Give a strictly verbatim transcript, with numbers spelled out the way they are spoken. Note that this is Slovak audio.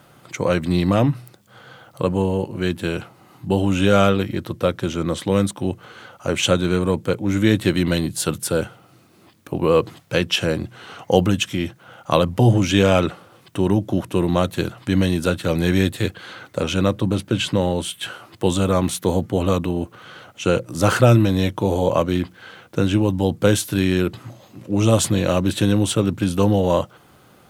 čo aj vnímam, lebo viete, bohužiaľ je to také, že na Slovensku aj všade v Európe už viete vymeniť srdce, pečeň, obličky, ale bohužiaľ tú ruku, ktorú máte vymeniť, zatiaľ neviete. Takže na tú bezpečnosť pozerám z toho pohľadu, že zachráňme niekoho, aby ten život bol pestrý, úžasný a aby ste nemuseli prísť domov a